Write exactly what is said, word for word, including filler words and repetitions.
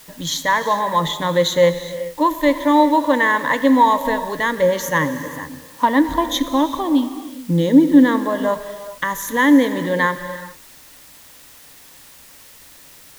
بیشتر با هم آشنا بشه. گفت فکرامو بکنم، اگه موافق بودم بهش زنگ بزنم. حالا میخوای چیکار کنی؟ نمیدونم والا، اصلا نمیدونم.